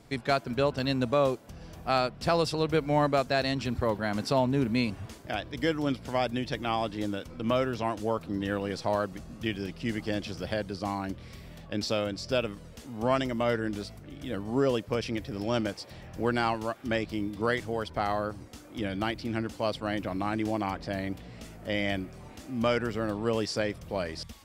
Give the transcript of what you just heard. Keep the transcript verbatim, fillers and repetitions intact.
We've got them built and in the boat. Uh, tell us a little bit more about that engine program. It's all new to me. Yeah, the Goodwins provide new technology, and the, the motors aren't working nearly as hard due to the cubic inches, the head design. And so instead of running a motor and just, you know, really pushing it to the limits, we're now making great horsepower, you know, nineteen hundred plus range on ninety-one octane, and motors are in a really safe place.